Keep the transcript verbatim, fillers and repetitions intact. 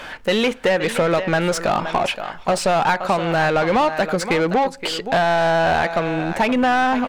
Det er litt det vi føler at mennesker har. Altså, jeg kan lage mat, jeg kan skrive bok, jeg kan tegne,